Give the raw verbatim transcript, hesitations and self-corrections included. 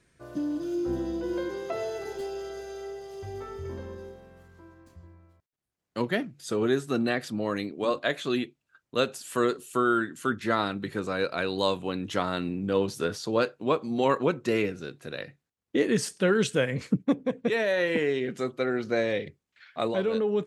Okay, so it is the next morning. Well, actually, let's for for for John, because I I love when John knows this. What what more? What day is it today? It is Thursday. Yay! It's a Thursday. I love it. I don't it. know what